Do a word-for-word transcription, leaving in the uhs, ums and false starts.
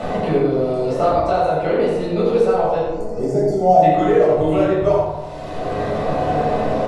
que ça appartient à Sam Curry, mais c'est une autre salle en fait. Exactement, elle est collée alors qu'on voit les portes.